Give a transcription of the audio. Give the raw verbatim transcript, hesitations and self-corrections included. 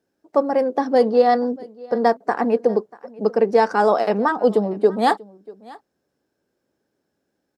pemerintah bagian pendataan itu be bekerja kalau emang ujung-ujungnya